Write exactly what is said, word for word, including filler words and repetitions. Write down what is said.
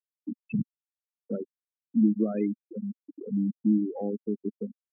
like you write and, and you do all sorts of things.